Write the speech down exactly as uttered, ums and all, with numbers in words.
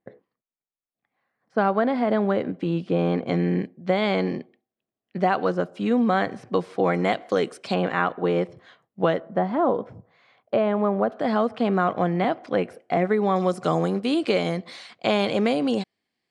So I went ahead and went vegan, and then that was a few months before Netflix came out with What the Health. And when What the Health came out on Netflix, everyone was going vegan. And it made me